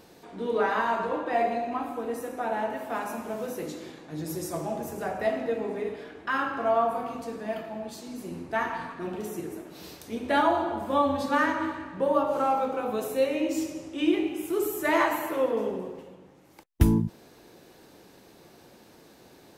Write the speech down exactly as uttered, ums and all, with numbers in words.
do lado, ou peguem uma folha separada e façam para vocês. Mas vocês só vão precisar até me devolver a prova que tiver com o xizinho, tá? Não precisa. Então, vamos lá. Boa prova para vocês e sucesso!